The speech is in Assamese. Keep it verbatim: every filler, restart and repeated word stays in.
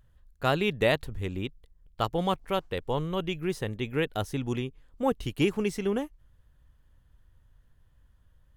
কালি ডেথ ভেলীত তাপমাত্ৰা তেপন্ন ডিগ্ৰী চেণ্টিগ্ৰেড আছিল বুলি মই ঠিকেই শুনিছিলোঁনে?